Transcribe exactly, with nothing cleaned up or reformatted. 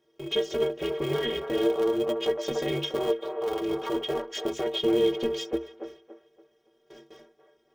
Just to let people know, the um, Objects as Intro um, project was actually moved into